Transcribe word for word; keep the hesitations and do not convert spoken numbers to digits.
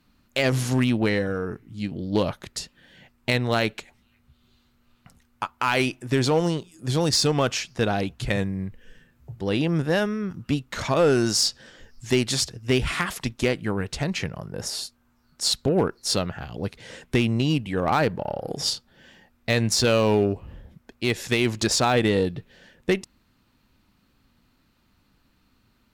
everywhere you looked. And like I there's only there's only so much that I can blame them, because they just they have to get your attention on this sport somehow. Like, they need your eyeballs. And so if they've decided they